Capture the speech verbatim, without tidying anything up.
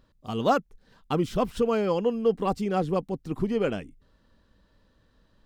আলবাৎ! আমি সবসময় অনন্য প্রাচীন আসবাবপত্র খুঁজে বেড়াই।